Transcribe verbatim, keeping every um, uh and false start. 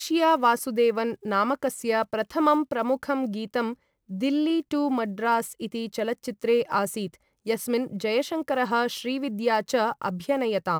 लाक्ष्या वासुदेवन् नामकस्य प्रथमं प्रमुखं गीतं दिल्ली टु मड्रास् इति चलच्चित्रे आसीत्, यस्मिन् जयशङ्करः श्रीविद्या च अभ्यनयताम्।